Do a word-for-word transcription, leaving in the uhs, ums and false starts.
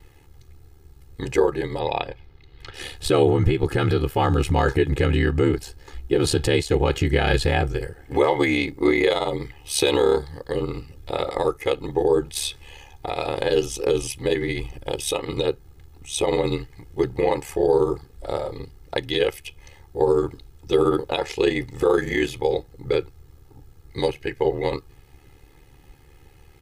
majority of my life. So when people come to the farmer's market and come to your booth, give us a taste of what you guys have there. Well, we, we um, center in, uh, our cutting boards uh, as, as maybe uh, something that someone would want for um, a gift, or they're actually very usable, but most people want